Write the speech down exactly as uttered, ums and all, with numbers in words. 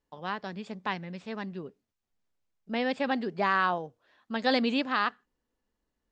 บอกว่าตอนที่ฉันไปมันไม่ใช่วันหยุดไม่ไม่ใช่วันหยุดยาวมันก็เลยมีที่พัก